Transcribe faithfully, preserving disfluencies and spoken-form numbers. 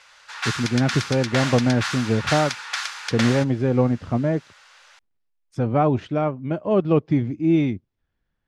את מדינת ישראל גם במאה ה-עשרים ואחת, כנראה מזה לא נתחמק. צבא הוא שלב מאוד לא טבעי